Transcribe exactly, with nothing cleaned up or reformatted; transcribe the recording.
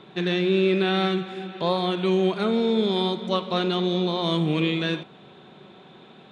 إلينا قالوا أنطقنا الله الذي